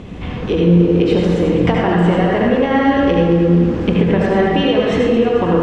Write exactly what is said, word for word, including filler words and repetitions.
Eh, ellos se escapan hacia la terminal, eh, este personal pide auxilio, por lo